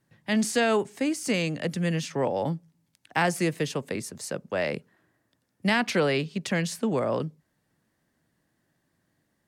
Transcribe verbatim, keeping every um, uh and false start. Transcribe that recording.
And so facing a diminished role as the official face of Subway, naturally, he turns to the world